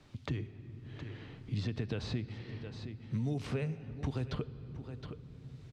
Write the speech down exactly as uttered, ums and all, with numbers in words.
Ils étaient assez mauvais pour être, pour être